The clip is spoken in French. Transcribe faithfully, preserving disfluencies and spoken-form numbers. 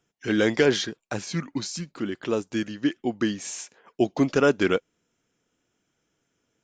Le langage assure aussi que les classes dérivées obéissent au contrat de la